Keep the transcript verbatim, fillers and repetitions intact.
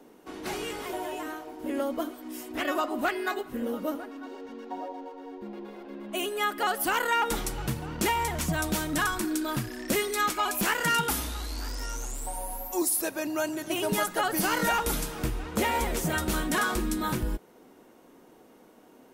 Pull over, better rubber one up, pull over. In your go sarrow, there's someone number. In your go sarrow, oh seven run the nigga must have been. There's someone number.